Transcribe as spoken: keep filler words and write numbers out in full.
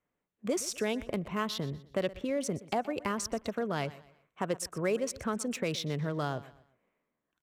This strength and passion that appears in every aspect of her life have its greatest concentration in her love.